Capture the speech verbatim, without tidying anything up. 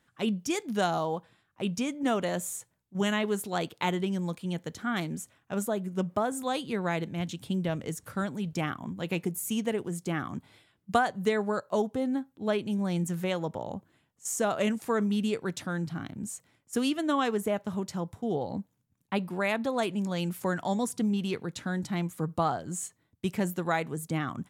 I did, though, I did notice when I was like editing and looking at the times, I was like, the Buzz Lightyear ride at Magic Kingdom is currently down. Like I could see that it was down, but there were open lightning lanes available. So, and for immediate return times. So even though I was at the hotel pool, I grabbed a lightning lane for an almost immediate return time for Buzz because the ride was down.